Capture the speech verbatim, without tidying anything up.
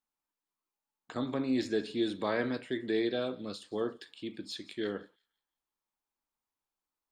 Companies that use biometric data must work to keep it secure.